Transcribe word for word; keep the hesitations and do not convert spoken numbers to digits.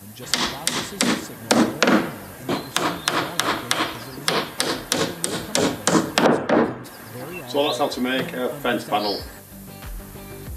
and just processes the signal and so that's how to make a fence panel.